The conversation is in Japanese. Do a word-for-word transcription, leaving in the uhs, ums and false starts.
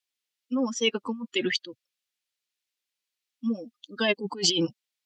の性格を持ってる人も外国人